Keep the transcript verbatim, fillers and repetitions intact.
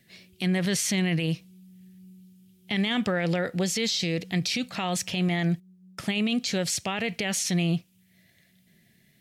in the vicinity. An Amber Alert was issued and two calls came in claiming to have spotted Destiny.